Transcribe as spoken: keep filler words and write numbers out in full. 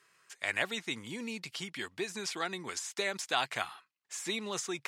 and everything you need to keep your business running with Stamps dot com. Seamlessly